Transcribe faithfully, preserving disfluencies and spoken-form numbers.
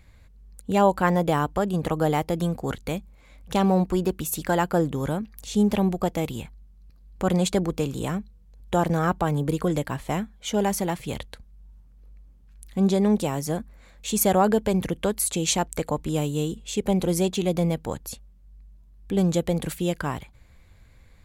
Ia o cană de apă dintr-o găleată din curte, cheamă un pui de pisică la căldură și intră în bucătărie. Pornește butelia, toarnă apa în ibricul de cafea și o lasă la fiert. Îngenunchează și se roagă pentru toți cei șapte copii ai ei și pentru zecile de nepoți. Plânge pentru fiecare.